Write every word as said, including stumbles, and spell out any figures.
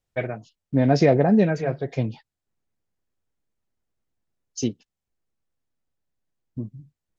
Perdón, de una ciudad grande a una ciudad pequeña. Sí. Ujú.